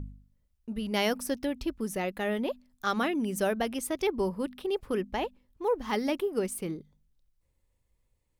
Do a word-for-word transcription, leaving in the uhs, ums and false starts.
বিনায়ক চতুৰ্থী পূজাৰ কাৰণে আমাৰ নিজৰ বাগিচাতে বহুতখিনি ফুল পাই মোৰ ভাল লাগি গৈছিল।